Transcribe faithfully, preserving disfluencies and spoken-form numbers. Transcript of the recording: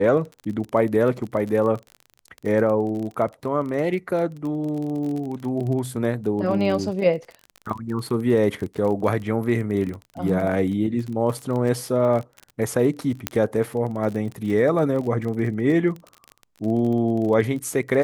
dela e do pai dela, que o pai dela era o Capitão América do, do russo, né? Do, Da União do, Soviética. da União Soviética, que é o Guardião Vermelho. E Aham. aí eles mostram essa, essa equipe, que é até formada entre ela, né? O Guardião Vermelho, o agente secreto